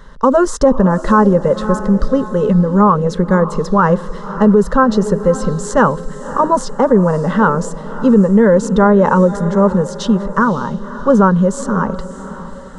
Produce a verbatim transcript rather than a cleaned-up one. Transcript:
Although Stepan Arkadyevitch was completely in the wrong as regards his wife, and was conscious of this himself, almost everyone in the house, even the nurse, Darya Alexandrovna's chief ally, was on his side.